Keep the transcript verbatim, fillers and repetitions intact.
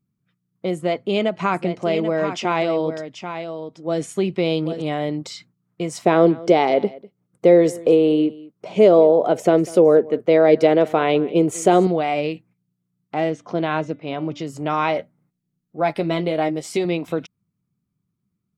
is that in a pack and play where a child where a child was sleeping was and is found, found dead, dead, there's, there's a pill of some sort that they're identifying in some way as clonazepam, which is not recommended, I'm assuming, for